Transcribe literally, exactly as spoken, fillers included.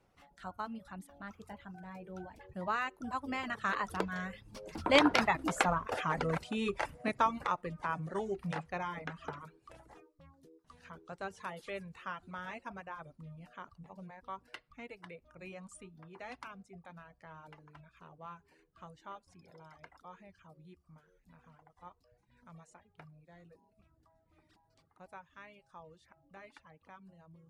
เขาก็มีความสามารถที่จะทำได้ด้วยหรือว่าคุณพ่อคุณแม่นะคะอาจจะมาเล่นเป็นแบบอิสระค่ะโดยที่ไม่ต้องเอาเป็นตามรูปนี้ก็ได้นะคะค่ะก็จะใช้เป็นถาดไม้ธรรมดาแบบนี้ค่ะคุณพ่อคุณแม่ก็ให้เด็กๆเรียงสีได้ตามจินตนาการเลยนะคะว่าเขาชอบสีอะไรก็ให้เขาหยิบมานะคะแล้วก็เอามาใส่ตรงนี้ได้เลยก็จะให้เขาได้ใช้กล้ามเนื้อมือ